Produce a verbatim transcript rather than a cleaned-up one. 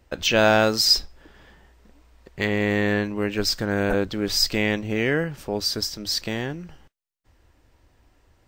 jazz. And we're just gonna do a scan here, full system scan.